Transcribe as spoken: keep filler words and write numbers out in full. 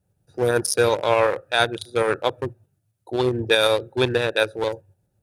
plant cell, our addresses are in Upper Glendale, Gwinnett as well.